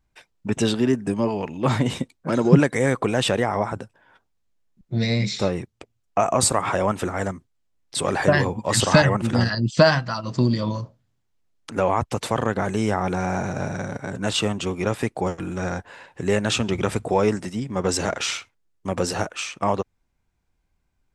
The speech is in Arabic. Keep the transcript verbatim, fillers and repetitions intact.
بتشغيل الدماغ والله. ما انا بقول لك هي كلها شريعة واحدة. ماشي. طيب، أ- اسرع حيوان في العالم. سؤال حلو الفهد اهو، اسرع حيوان الفهد في العالم. ده الفهد على طول يا بابا. لو قعدت اتفرج عليه على ناشيون جيوغرافيك، ولا اللي هي ناشيون جيوغرافيك وايلد دي، ما بزهقش. ما بزهقش اقعد